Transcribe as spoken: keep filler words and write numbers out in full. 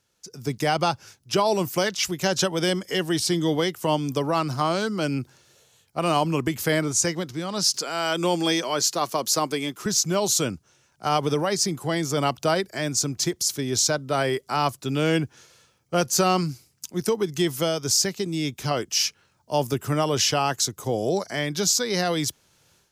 the Gabba. Joel and Fletch, we catch up with them every single week from the run home, and I don't know, I'm not a big fan of the segment, to be honest. Uh, normally I stuff up something, and Chris Nelson uh, with a Racing Queensland update and some tips for your Saturday afternoon. But um, we thought we'd give uh, the second-year coach of the Cronulla Sharks a call and just see how he's